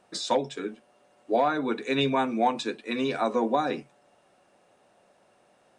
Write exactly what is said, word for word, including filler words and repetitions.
assaulted, why would anyone want it any other way?